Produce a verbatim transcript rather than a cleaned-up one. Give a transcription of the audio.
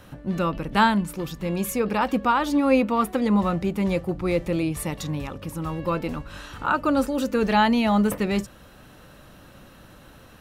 Dobar dan, slušate emisiju Obrati pažnju i postavljamo vam pitanje kupujete li sečene jelke za Novu godinu. Ako nas slušate od ranije, onda ste već